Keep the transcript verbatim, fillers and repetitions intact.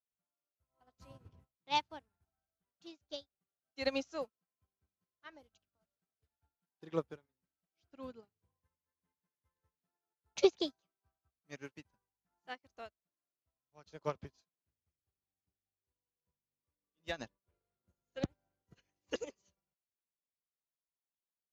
Fala cheesecake. Rapper. Cheesecake. Tiramisu. Američki pot. Triglav piramida. Štrudla. Cheesecake. Mirror pizza. Sahar tort. Voćne korpice. Indijaner.